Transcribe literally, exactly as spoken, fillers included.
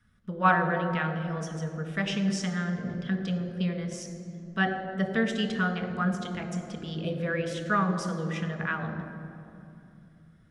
The water running down the hills has a refreshing sound and a tempting clearness, but the thirsty tongue at once detects it to be a very strong solution of alum.